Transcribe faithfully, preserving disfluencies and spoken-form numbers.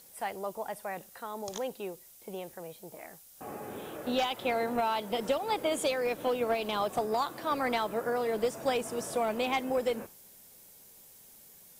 site local S Y R dot com will link you to the information there. Yeah, Karen, Rod, don't let this area fool you right now. It's a lot calmer now, but earlier this place was stormed. They had more than